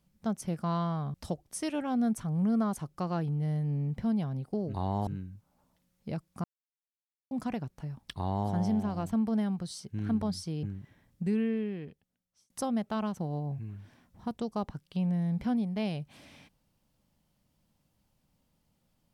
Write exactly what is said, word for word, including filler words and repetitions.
일단 제가 덕질을 하는 장르나 작가가 있는 편이 아니고 아, 음. 약간 카레 같아요. 아. 관심사가 삼 분에 한 번씩, 음, 한 번씩 음. 늘 시점에 따라서 음. 화두가 바뀌는 편인데